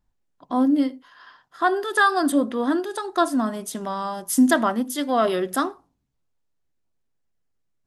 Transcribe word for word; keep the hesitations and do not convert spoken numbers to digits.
아니, 한두 장은 저도 한두 장까진 아니지만, 진짜 많이 찍어야 열 장?